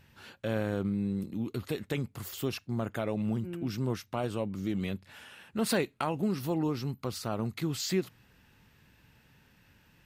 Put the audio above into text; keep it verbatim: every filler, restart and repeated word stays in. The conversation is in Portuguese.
Um, tenho professores que me marcaram muito, hum. os meus pais, obviamente. Não sei, alguns valores me passaram que eu cedo